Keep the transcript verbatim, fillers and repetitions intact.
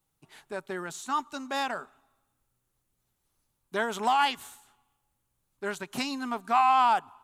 that there is something better. There's life. There's the kingdom of God.